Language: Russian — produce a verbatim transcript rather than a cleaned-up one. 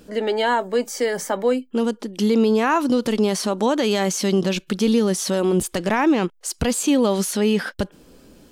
для меня быть собой. Ну вот для меня внутренняя свобода, я сегодня даже поделилась в своем инстаграме, спросила у своих подписчиков,